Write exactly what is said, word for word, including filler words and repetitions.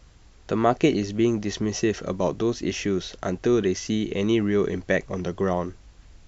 the market is being dismissive about those issues until they see any real impact on the ground